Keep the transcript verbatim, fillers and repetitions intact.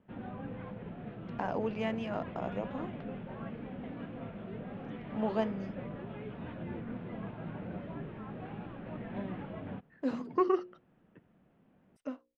اقول يعني اقربها. مغني. مم. صح.